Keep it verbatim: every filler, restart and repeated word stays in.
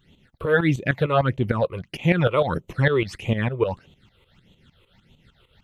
Prairies Economic Development Canada, or Prairies Can, will